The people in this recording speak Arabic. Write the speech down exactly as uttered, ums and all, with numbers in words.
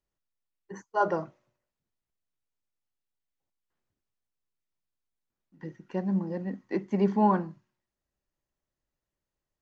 الصدى. بتتكلم من غير التليفون.